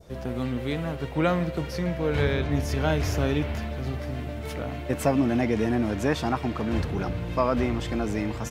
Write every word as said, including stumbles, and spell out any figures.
אתה גם מבין, וכולם מתקבצים פה ליצירה ישראלית כזאת נפלאה. הצבנו לנגד עינינו את זה שאנחנו מקבלים את כולם. ספרדים, אשכנזים, חסידים.